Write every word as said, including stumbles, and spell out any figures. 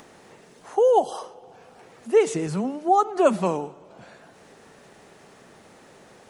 Whew, this is wonderful.